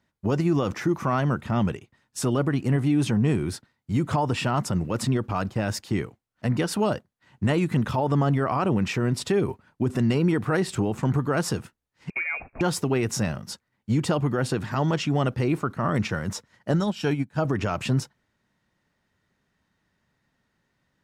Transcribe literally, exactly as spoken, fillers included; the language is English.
Whether you love true crime or comedy, celebrity interviews or news, you call the shots on what's in your podcast queue. And guess what? Now you can call them on your auto insurance too with the Name Your Price tool from Progressive. Just the way it sounds. You tell Progressive how much you want to pay for car insurance, and they'll show you coverage options